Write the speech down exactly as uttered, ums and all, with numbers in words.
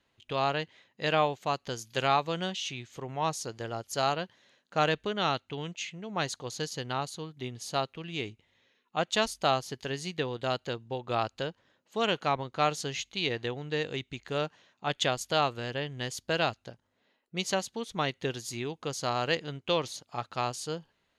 Era o fată zdravănă și frumoasă de la țară, care până atunci nu mai scosese nasul din satul ei. Aceasta se trezi deodată bogată, fără ca măcar să știe de unde îi pică această avere nesperată. Mi s-a spus mai târziu că s-a reîntors acasă